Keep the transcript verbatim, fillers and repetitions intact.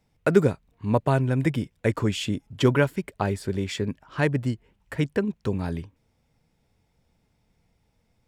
ꯑꯗꯨꯒ ꯃꯄꯥꯟ ꯂꯝꯗꯒꯤ ꯑꯩꯈꯣꯏꯁꯤ ꯖꯣꯒ꯭ꯔꯥꯐꯤꯛ ꯑꯥꯏꯁꯣꯂꯦꯁꯟ ꯍꯥꯏꯕꯗꯤ ꯈꯩꯇꯪ ꯇꯣꯉꯥꯜꯂꯤ꯫